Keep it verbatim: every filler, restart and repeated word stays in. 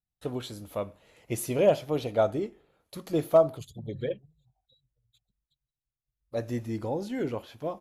Très beau chez une femme. Et c'est vrai, à chaque fois que j'ai regardé, toutes les femmes que je trouvais belles, bah des, des grands yeux, genre, je sais pas.